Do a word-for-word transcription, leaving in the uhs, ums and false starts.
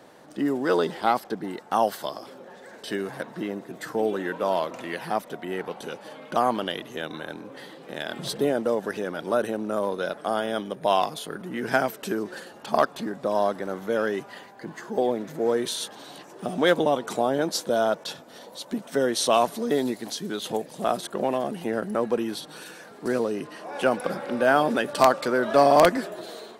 Do you really have to be alpha to be in control of your dog? Do you have to be able to dominate him and and stand over him and let him know that I am the boss? Or do you have to talk to your dog in a very controlling voice? Um, we have a lot of clients that speak very softly, and you can see this whole class going on here. Nobody's really jumping up and down. They talk to their dog